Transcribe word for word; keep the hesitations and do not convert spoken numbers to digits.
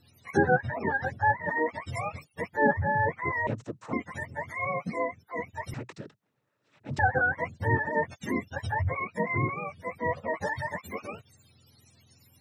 Of the protected.